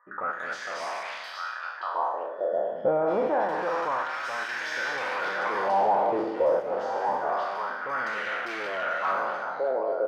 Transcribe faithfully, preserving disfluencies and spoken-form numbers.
Öö, mitä jopa tai sitten omaa pikkoja. Toinen kuulee.